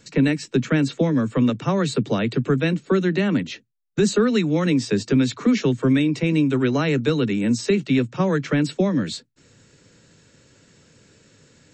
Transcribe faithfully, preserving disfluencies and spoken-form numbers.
Connects the transformer from the power supply to prevent further damage. This early warning system is crucial for maintaining the reliability and safety of power transformers.